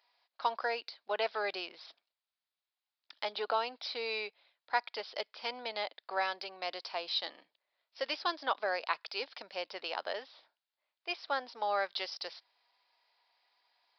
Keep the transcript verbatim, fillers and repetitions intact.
concrete, whatever it is. And you're going to practice a ten minute grounding meditation. So this one's not very active compared to the others. This one's more of just a